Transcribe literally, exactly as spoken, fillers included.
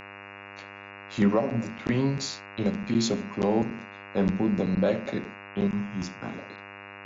He wrapped the twins in a piece of cloth and put them back in his bag.